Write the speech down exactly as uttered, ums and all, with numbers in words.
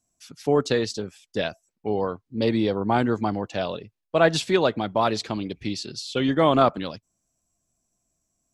foretaste of death, or maybe a reminder of my mortality. But I just feel like my body's coming to pieces. So you're going up and you're like,